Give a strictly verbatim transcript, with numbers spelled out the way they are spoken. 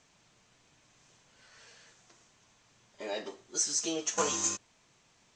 And I, this was game twenty.